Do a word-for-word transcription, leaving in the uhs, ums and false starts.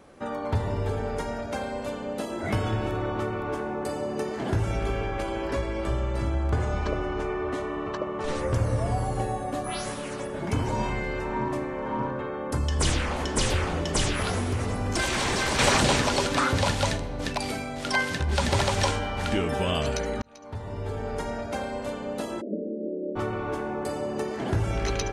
Divine.